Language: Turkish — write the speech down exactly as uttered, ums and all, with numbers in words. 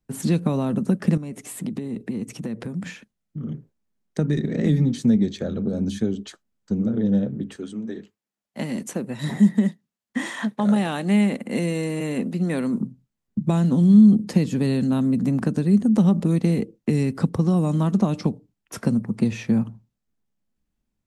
Sıcak havalarda da klima etkisi gibi bir etki de yapıyormuş. Hı. Tabii evin içinde geçerli bu, yani dışarı çıktığında yine bir çözüm değil. E, tabii. Ama Yani yani e, bilmiyorum. Ben onun tecrübelerinden bildiğim kadarıyla daha böyle e, kapalı alanlarda daha çok tıkanıklık yaşıyor.